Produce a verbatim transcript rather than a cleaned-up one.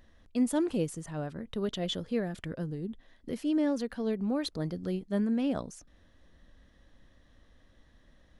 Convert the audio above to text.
In some cases, however, to which I shall hereafter allude, the females are coloured more splendidly than the males.